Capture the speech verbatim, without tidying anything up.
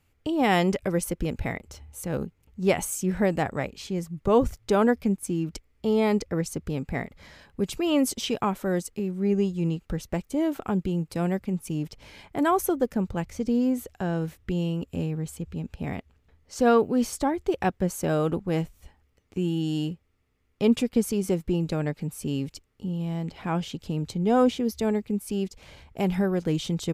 and a recipient parent. So yes, you heard that right. She is both donor-conceived and a recipient parent, which means she offers a really unique perspective on being donor-conceived and also the complexities of being a recipient parent. So we start the episode with the intricacies of being donor-conceived and how she came to know she was donor-conceived and her relationship